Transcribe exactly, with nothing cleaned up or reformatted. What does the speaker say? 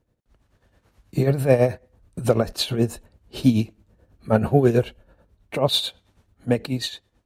I'r dde ddyletswydd hi, mae'n hwyr, dros megis